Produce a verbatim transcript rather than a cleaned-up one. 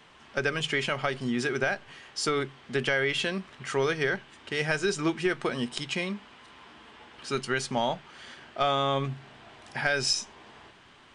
a demonstration of how you can use it with that. So the gyration controller here, okay, has this loop here put on your keychain, so it's very small. Um, has